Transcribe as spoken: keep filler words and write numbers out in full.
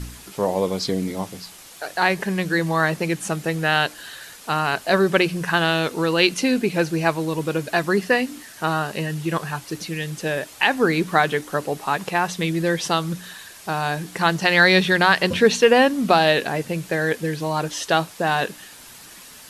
for all of us here in the office. I couldn't agree more. I think it's something that uh, everybody can kind of relate to because we have a little bit of everything, uh, and you don't have to tune into every Project Purple podcast. Maybe there's some uh, content areas you're not interested in, but I think there there's a lot of stuff that